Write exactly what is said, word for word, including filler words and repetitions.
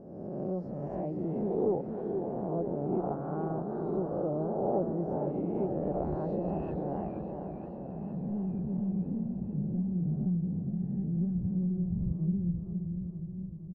用什么材质去做，然后怎么去把它复刻，或者是怎么去具体的把它生产出来。